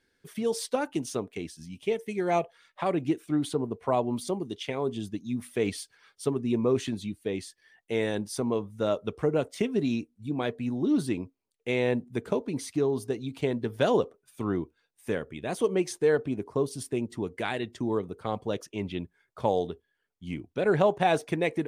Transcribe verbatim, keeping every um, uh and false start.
feel stuck in some cases. You can't figure out how to get through some of the problems, some of the challenges that you face, some of the emotions you face, and some of the, the productivity you might be losing, and the coping skills that you can develop through therapy. That's what makes therapy the closest thing to a guided tour of the complex engine called you. BetterHelp has connected